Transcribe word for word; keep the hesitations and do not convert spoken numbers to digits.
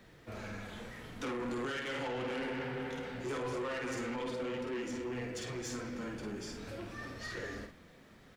The, the record holder, he holds the records in the most thirty-threes. He ran twenty-seven thirty-threes. It's crazy.